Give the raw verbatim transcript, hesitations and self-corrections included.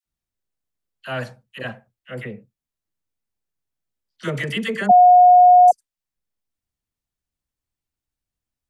A ver, ya, okey. Lo que a ti te can